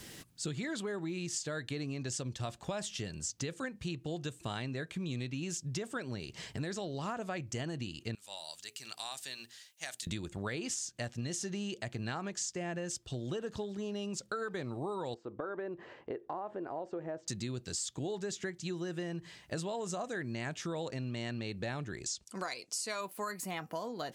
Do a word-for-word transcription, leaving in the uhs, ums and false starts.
So here's where we start getting into some tough questions. Different people define their communities differently, and there's a lot of identity involved. It can often have to do with race, ethnicity, economic status, political leanings, urban, rural, suburban. It often also has to do with the school district you live in, as well as other natural and man-made boundaries. Right. So, for example, let's